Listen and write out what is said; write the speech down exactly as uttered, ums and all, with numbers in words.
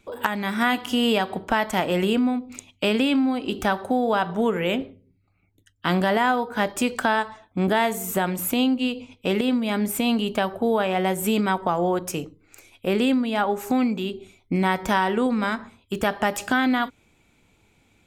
ana haki ya kupata elimu. Elimu itakuwa bure angalau katika ngazi za msingi. Elimu ya msingi itakuwa ya lazima kwa wote. Elimu ya ufundi na taaluma itapatikana